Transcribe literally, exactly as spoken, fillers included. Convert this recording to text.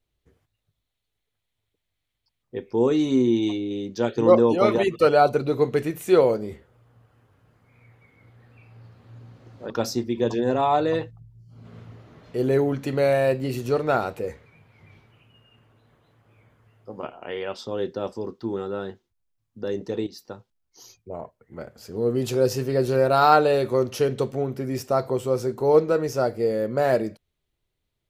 E poi, già che non Io, devo io ho pagare vinto le altre due competizioni. la classifica generale, E le ultime dieci giornate. vabbè, hai la solita fortuna, dai, da interista. No, beh, se uno vince la classifica generale con cento punti di stacco sulla seconda, mi sa che è merito.